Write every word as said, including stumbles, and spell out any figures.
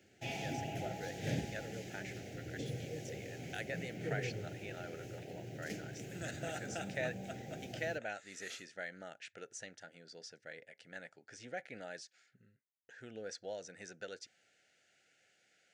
Yes, he collaborated. He had a real passion for Christian unity, and I get the impression that he and I would have got along very nicely because he cared, he cared about these issues very much, but at the same time he was also very ecumenical because he recognized mm. who Lewis was and his ability